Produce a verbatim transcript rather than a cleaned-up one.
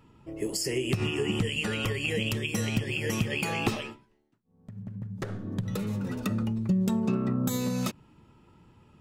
He'll say,